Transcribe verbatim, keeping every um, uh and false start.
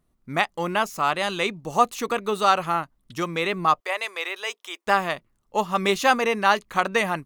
ਮੈਂ ਉਨ੍ਹਾਂ ਸਾਰਿਆਂ ਲਈ ਬਹੁਤ ਸ਼ੁਕਰਗੁਜ਼ਾਰ ਹਾਂ ਜੋ ਮੇਰੇ ਮਾਪਿਆਂ ਨੇ ਮੇਰੇ ਲਈ ਕੀਤਾ ਹੈ। ਉਹ ਹਮੇਸ਼ਾ ਮੇਰੇ ਨਾਲ ਖੜ੍ਹਦੇ ਹਨ।